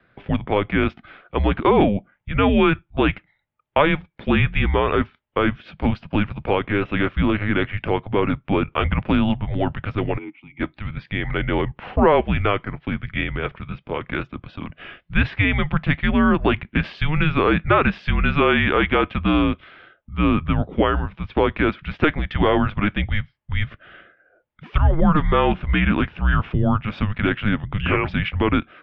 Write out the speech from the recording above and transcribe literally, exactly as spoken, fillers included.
before the podcast, I'm like, oh, you know what, like, I have played the amount I've I'm supposed to play for the podcast. Like, I feel like I could actually talk about it, but I'm going to play a little bit more because I want to actually get through this game, and I know I'm probably not going to play the game after this podcast episode. This game in particular, like, as soon as I, not as soon as I, I got to the, the, the requirement for this podcast, which is technically two hours, but I think we've, we've, through word of mouth, made it like three or four, just so we could actually have a good yep. conversation about it.